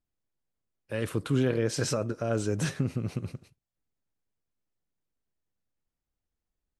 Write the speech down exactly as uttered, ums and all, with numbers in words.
Eh, il faut tout gérer, c'est ça, de A à Z.